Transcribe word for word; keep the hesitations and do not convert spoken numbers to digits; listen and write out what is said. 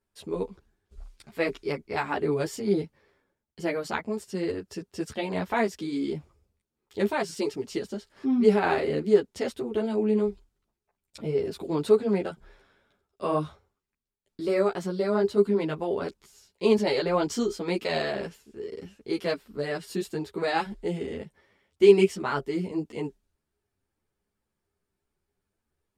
små. For jeg, jeg, jeg har det jo også i... Altså, jeg kan jo sagtens til, til, til træne. Jeg er faktisk i... Jeg er faktisk så sent som i tirsdags. Mm. Vi har, øh, vi har testuge den her uge lige nu. Øh, jeg skulle rundt to kilometer. Og lave, altså, laver en to kilometer, hvor at... En ting, jeg laver en tid, som ikke er, øh, ikke er hvad jeg synes, den skulle være. Øh, det er egentlig ikke så meget det. En, en